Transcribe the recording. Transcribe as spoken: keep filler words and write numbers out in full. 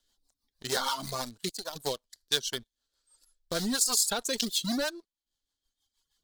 Ja, Mann, richtige Antwort. Sehr schön. Bei mir ist es tatsächlich He-Man.